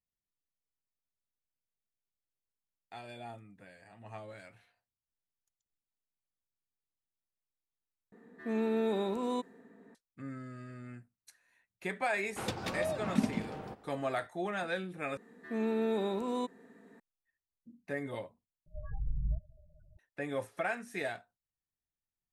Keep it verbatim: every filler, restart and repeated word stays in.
Adelante, vamos a ver. Mm, ¿qué país es conocido como la cuna del Renacimiento? Tengo, tengo Francia,